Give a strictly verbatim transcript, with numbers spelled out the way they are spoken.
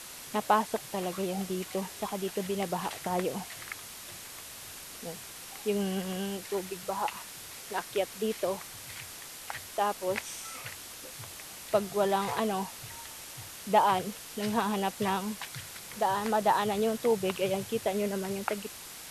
napasok talaga yan dito. Saka dito binabaha tayo. Yung tubig baha naakyat dito. Tapos pag walang ano daan, nanghahanap ng daan, madaanan yung tubig. Ayan, kita nyo naman yung tagit